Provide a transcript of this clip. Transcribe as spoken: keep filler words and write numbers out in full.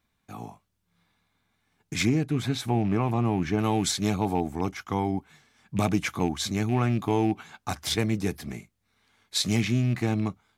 Jo. Žije tu se svou milovanou ženou Sněhovou Vločkou, babičkou Sněhulenkou a třemi dětmi. Sněžínkem,